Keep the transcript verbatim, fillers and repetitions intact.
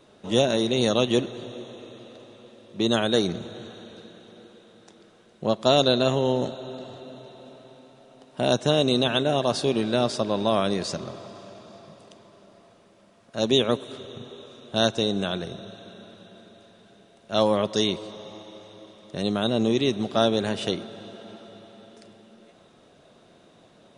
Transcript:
جاء إليه رجل بنعلين وقال له: هاتان نعلا رسول الله صلى الله عليه وسلم، أبيعك هاتين النعلين أو أعطيك، يعني معناه أنه يريد مقابلها شيء.